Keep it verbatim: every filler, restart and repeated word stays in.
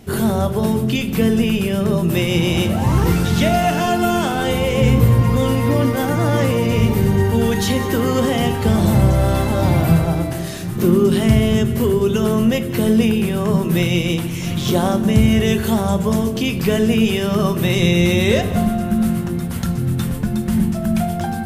ख्वाबों की गलियों में ये हवाएं गुनगुनाए, पूछे तू है कहाँ, तू है फूलों में कलियों में या मेरे ख्वाबों की गलियों में।